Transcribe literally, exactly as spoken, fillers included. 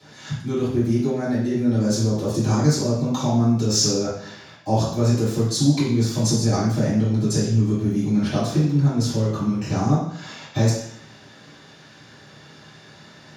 nur durch Bewegungen in irgendeiner Weise überhaupt auf die Tagesordnung kommen, dass äh, auch quasi der Vollzug von sozialen Veränderungen tatsächlich nur über Bewegungen stattfinden kann, ist vollkommen klar. Heißt,